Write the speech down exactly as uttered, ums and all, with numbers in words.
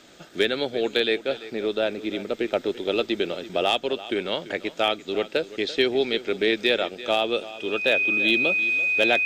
වෙනම හෝටලයක නිරෝධායන කිරීමට අපි කටයුතු කරලා තිබෙනවා. බලාපොරොත්තු වෙනවා හැකිතාක් දුරට කෙසේ හෝ මේ ප්‍රභේදය ලංකාව තුරට ඇතුළු වීම වැළැක්